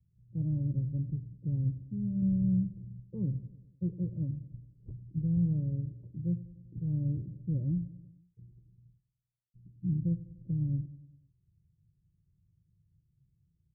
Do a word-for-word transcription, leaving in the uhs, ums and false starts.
Got our little vintage guy here. Oh, oh, oh, oh. There was this guy here. And this guy